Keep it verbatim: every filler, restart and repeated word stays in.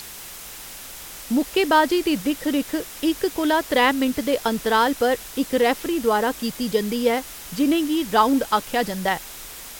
मुक्केबाजी दी दिक्ख रिक्ख इक कोला त्रै मिंट दे अंतराल पर इक रेफरी द्वारा कीती जंदी ऐ जि'नें गी 'राउंड' आखेआ जंदा ऐ।